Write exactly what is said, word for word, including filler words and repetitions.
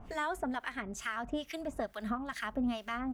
แล้วสำหรับอาหารเช้าที่ขึ้นไปเสิร์ฟบนห้องล่ะคะเป็นไงบ้าง